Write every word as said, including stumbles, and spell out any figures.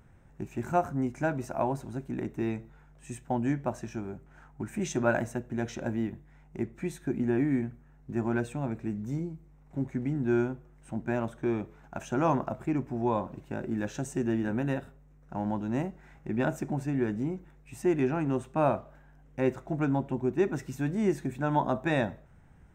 Et fichach nitla bis'aro, c'est pour ça qu'il a été suspendu par ses cheveux. Ou le fiche bal Isa pilak chez Aviv. Et puisqu'il a eu des relations avec les dix concubines de son père, lorsque Avshalom a pris le pouvoir et qu'il a chassé David Améler, à un moment donné, eh bien, un de ses conseillers lui a dit, tu sais, les gens, ils n'osent pas être complètement de ton côté parce qu'ils se disent que finalement, un père